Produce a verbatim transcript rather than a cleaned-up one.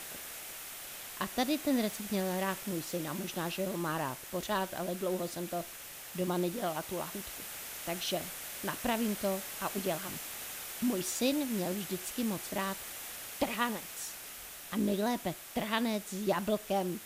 A tady ten recept měl rád můj syn a možná, že ho má rád pořád, ale dlouho jsem to doma nedělala, tu lahůdku. Takže napravím to a udělám. Můj syn měl vždycky moc rád trhanec. A nejlépe trhanec s jablkem